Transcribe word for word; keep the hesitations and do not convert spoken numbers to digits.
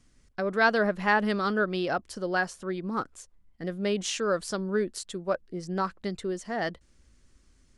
I would rather have had him under me up to the last three months, and have made sure of some roots to what is knocked into his head.